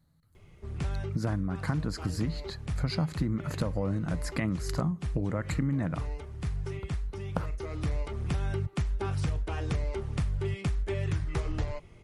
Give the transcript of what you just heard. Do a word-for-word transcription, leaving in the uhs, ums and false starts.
Sein markantes Gesicht verschaffte ihm öfter Rollen als Gangster oder Krimineller.